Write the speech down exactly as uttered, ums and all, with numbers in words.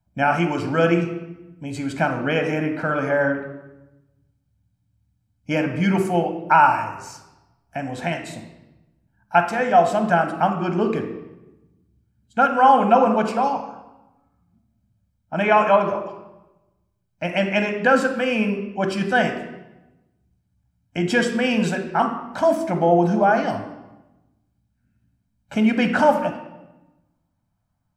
Now he was ruddy, means he was kind of red-headed, curly-haired. He had beautiful eyes and was handsome. I tell y'all, sometimes I'm good-looking. There's nothing wrong with knowing what you are. I know y'all, y'all go. And, and, and it doesn't mean what you think. It just means that I'm comfortable with who I am. Can you be comfortable?